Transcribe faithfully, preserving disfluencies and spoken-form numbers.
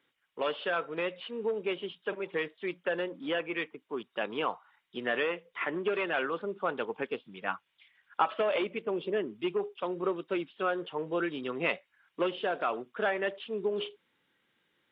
러시아군의 침공 개시 시점이 될 수 있다는 이야기를 듣고 있다며 이날을 단결의 날로 선포한다고 밝혔습니다. 앞서 에이피통신은 미국 정부로부터 입수한 정보를 인용해 러시아가 우크라이나 침공 시